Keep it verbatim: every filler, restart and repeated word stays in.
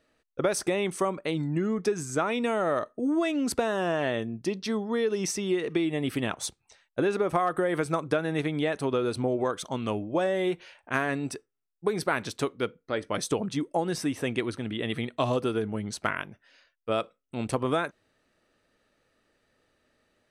The best game from a new designer, Wingspan. Did you really see it being anything else? Elizabeth Hargrave has not done anything yet, although there's more works on the way, and Wingspan just took the place by storm. Do you honestly think it was going to be anything other than Wingspan? But on top of that,